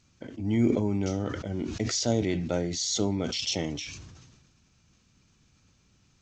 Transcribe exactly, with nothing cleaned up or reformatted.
new owner and excited by so much change.